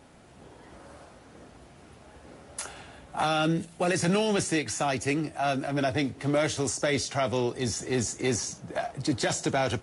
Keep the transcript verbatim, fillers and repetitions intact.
Um, well, it's enormously exciting. Um, I mean, I think commercial space travel is is is uh, just about a